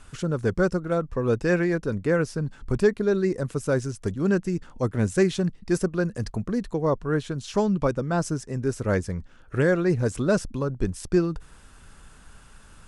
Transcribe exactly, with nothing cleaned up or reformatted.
of the Petrograd proletariat and garrison particularly emphasizes the unity, organization, discipline, and complete cooperation shown by the masses in this rising. Rarely has less blood been spilled